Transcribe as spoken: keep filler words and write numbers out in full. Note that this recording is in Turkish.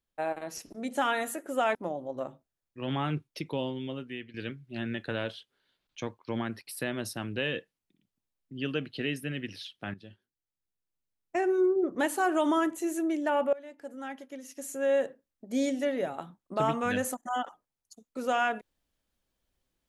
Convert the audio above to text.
Ee, şimdi bir tanesi kızartma olmalı. Romantik olmalı diyebilirim. Yani ne kadar çok romantik sevmesem de yılda bir kere izlenebilir bence. Em, mesela romantizm illa böyle kadın erkek ilişkisi değildir ya. Tabii Ben ki de. böyle sana çok güzel